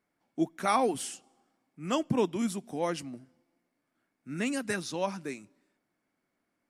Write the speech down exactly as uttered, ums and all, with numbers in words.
O caos não produz o cosmo, nem a desordem